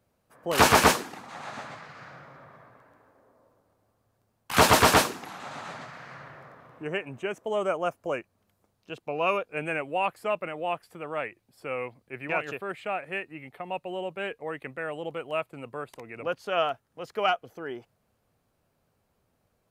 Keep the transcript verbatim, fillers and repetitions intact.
place. You're hitting just below that left plate. Just below it? And then it walks up and it walks to the right. So if you gotcha. want your first shot hit, you can come up a little bit, or you can bear a little bit left and the burst will get them. Let's, uh, let's go out to three.